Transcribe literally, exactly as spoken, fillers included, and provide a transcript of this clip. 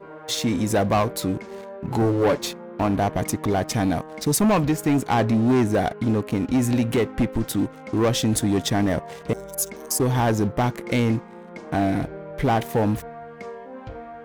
she is about to go watch on that particular channel. So some of these things are the ways that you know can easily get people to rush into your channel. It also has a back end uh, platform